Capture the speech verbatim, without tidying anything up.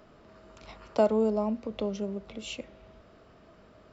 вторую лампу тоже выключи